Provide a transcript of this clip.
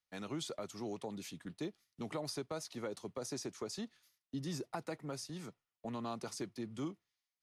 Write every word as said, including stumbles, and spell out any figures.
russe a toujours autant de difficultés. Donc là, on ne sait pas ce qui va être passé cette fois-ci. Ils disent attaque massive. On en a intercepté deux.